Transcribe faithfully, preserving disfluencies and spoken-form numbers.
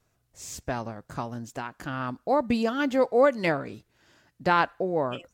speller collins dot com or beyond your ordinary dot org.